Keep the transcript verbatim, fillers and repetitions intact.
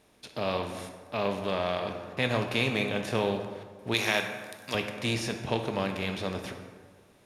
of of uh, handheld gaming until we had like decent Pokemon games on the th-